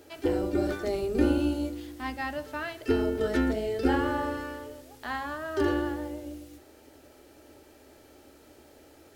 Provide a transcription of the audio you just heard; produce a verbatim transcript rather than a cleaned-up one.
out what they need. I gotta find out what they like.